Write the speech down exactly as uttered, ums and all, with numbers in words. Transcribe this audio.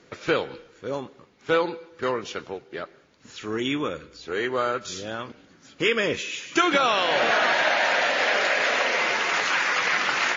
A film. Film. Film, pure and simple, yep. Three words. Three words. Yeah. Hamish. Dougal!